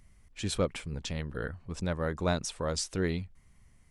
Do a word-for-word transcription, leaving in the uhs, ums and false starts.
She swept from the chamber, with never a glance for us three.